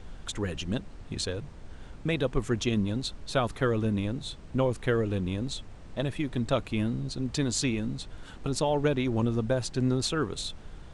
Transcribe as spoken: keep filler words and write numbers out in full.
regiment, he said, made up of Virginians, South Carolinians, North Carolinians, and a few Kentuckians and Tennesseans, but it's already one of the best in the service.